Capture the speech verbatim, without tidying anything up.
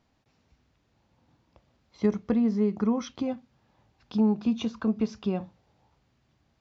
сюрпризы игрушки в кинетическом песке